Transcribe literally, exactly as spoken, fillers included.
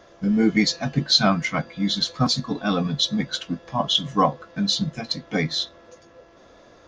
The movie's epic soundtrack uses classical elements mixed with parts of rock and synthetic bass.